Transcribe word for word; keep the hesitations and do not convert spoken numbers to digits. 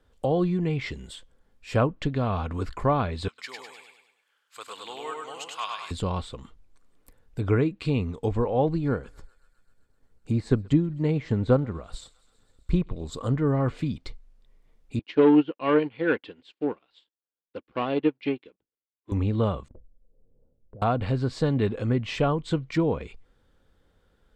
All you nations, shout to God with cries of joy, for the Lord Most High is awesome, the great King over all the earth. He subdued nations under us, peoples under our feet. He chose our inheritance for us, the pride of Jacob, whom he loved. God has ascended amid shouts of joy.